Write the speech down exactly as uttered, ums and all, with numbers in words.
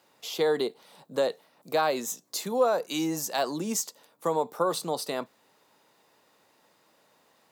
shared it that, guys, Tua is, at least from a personal standpoint,